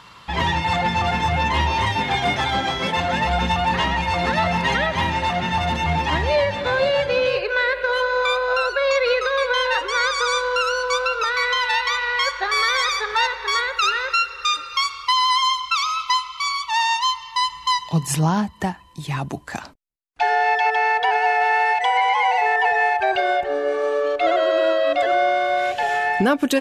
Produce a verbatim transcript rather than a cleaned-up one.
Od zlata jabuka. Na početku